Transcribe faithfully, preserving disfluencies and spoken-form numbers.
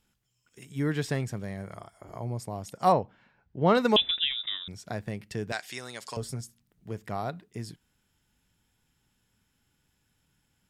you were just saying something. I, I almost lost it. Oh, one of the most things I think to that feeling of closeness with God is